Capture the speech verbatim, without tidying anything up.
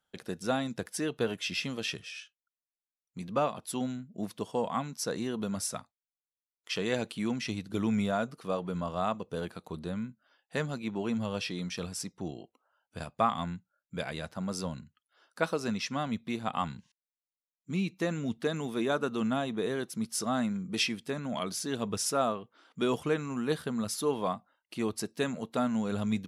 פרק ט"ז, תקציר פרק שישים ושש. מדבר עצום ובתוכו עם צעיר במסע. קשיי הקיום שהתגלו מיד כבר במראה בפרק הקודם, הם הגיבורים הראשיים של הסיפור, והפעם בעיית המזון. ככה זה נשמע מפי העם. מי ייתן מותנו ויד אדוני בארץ מצרים, בשבתנו על סיר הבשר, באוכלנו לחם לשובע, כי הוצאתם אותנו אל המדבר.